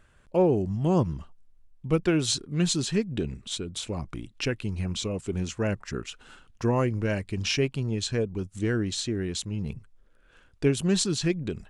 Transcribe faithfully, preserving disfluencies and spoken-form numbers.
"Oh, Mum, but there's Missus Higdon," said Sloppy, checking himself in his raptures, drawing back and shaking his head with very serious meaning. "There's Missus Higdon.